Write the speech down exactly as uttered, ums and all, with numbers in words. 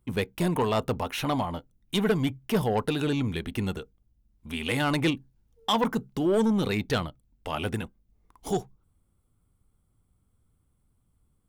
വെക്കാൻ കൊള്ളാത്ത ഭക്ഷണമാണ് ഇവിടെ മിക്ക ഹോട്ടലുകളിലും ലഭിക്കുന്നത്. വിലയാണെങ്കിൽ അവർക്ക് തോന്നുന്ന റേറ്റാണ് പലതിനും. ഹോ!